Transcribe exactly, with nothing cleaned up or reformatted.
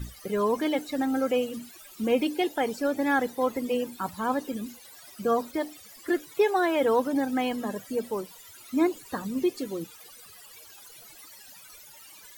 രോഗലക്ഷണങ്ങളുടെയും medical പരിശോധനാ റിപ്പോർട്ടിന്റെയും അഭാവത്തിലും doctor കൃത്യമായ രോഗനിർണയം നടത്തിയപ്പോൾ ഞാൻ സ്തംഭിച്ചുപോയി.